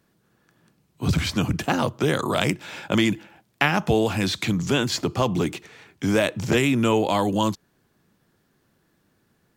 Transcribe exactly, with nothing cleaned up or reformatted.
Well, there's no doubt there, right? I mean, Apple has convinced the public that they know our wants